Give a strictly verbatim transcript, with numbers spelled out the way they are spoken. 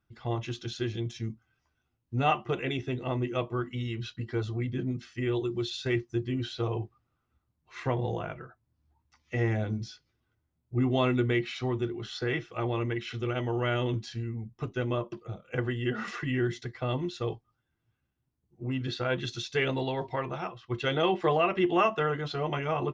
conscious decision to not put anything on the upper eaves because we didn't feel it was safe to do so from a ladder. And we wanted to make sure that it was safe. I want to make sure that I'm around to put them up uh, every year for years to come. So we decided just to stay on the lower part of the house, which I know for a lot of people out there, they're going to say, oh my God, look